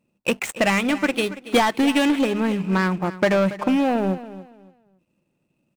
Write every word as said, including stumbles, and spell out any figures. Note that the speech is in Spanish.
extraño porque ya tú y yo nos leímos en los manhwa, pero es como